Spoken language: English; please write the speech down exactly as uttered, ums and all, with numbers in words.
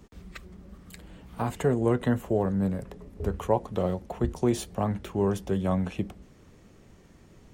After lurking for a minute, the crocodile quickly sprang towards the young hippo.